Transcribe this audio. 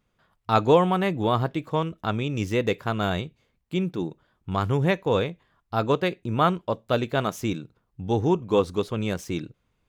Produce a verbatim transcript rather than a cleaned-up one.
আগৰ মানে গুৱাহাটীখন আমি নিজে দেখা নাই কিন্তু মানুহে কয় আগতে ইমান অট্টালিকা নাছিল, বহুত গছ-গছনি আছিল